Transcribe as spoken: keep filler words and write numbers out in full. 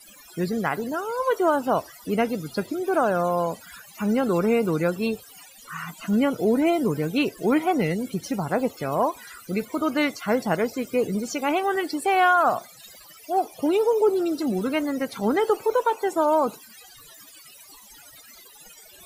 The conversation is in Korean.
요즘 날이 너무 좋아서 일하기 무척 힘들어요. 작년 올해의 노력이 아, 작년 올해의 노력이 올해는 빛을 발하겠죠. 우리 포도들 잘 자랄 수 있게 은지씨가 행운을 주세요. 어, 공이공구님인지 모르겠는데 전에도 포도밭에서